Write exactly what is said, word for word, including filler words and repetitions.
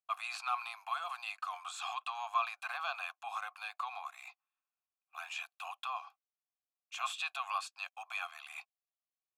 Významným bojovníkom zhotovovali drevené pohrebné komory. Lenže toto? Čo ste to vlastne objavili?